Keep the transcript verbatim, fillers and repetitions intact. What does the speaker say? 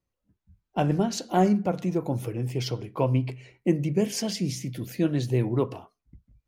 Además ha impartido conferencias sobre cómic en diversas instituciones de Europa.